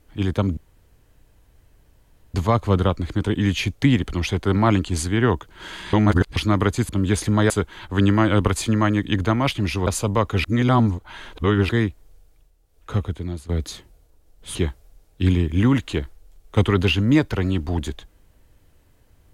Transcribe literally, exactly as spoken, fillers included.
или там два квадратных метра, или четыре, потому что это маленький зверек. Дома должна обратиться, если моя внимание, обратить внимание и к домашним животным, а собака жнилям, как это назвать? Или люльке, которой даже метра не будет.